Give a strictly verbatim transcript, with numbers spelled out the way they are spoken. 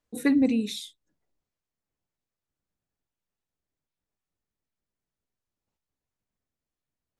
وفيلم ريش.